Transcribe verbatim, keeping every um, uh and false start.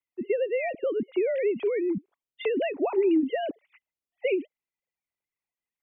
She was here until the security, Jordan. She was like, what were you just... Safe.